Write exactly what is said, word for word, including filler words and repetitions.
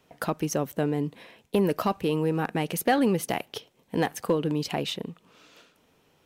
copies of them, and in the copying we might make a spelling mistake, and that's called a mutation.